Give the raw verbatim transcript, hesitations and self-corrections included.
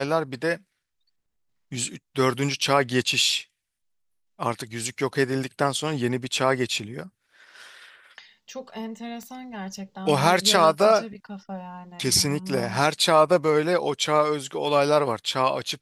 Bir de yüz- dördüncü çağa geçiş. Artık yüzük yok edildikten sonra yeni bir çağa geçiliyor. Çok enteresan O gerçekten ve her çağda, yaratıcı bir kafa yani kesinlikle her inanılmaz. çağda böyle o çağa özgü olaylar var. Çağ açıp